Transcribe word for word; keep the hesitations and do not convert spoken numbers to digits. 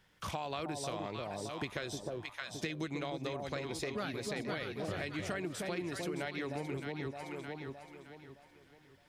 call out a song because because they wouldn't all know to play in the same key in the same way. And you're trying to explain this to a ninety-year-old woman who